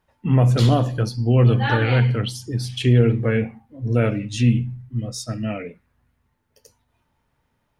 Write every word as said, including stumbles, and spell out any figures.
Mathematicas board of directors is chaired by Larry G. Massanari.